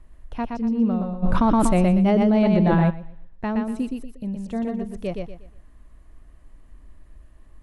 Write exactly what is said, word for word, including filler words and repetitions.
Captain Nemo, Conseil, Ned Land and I found seats in the stern of the skiff.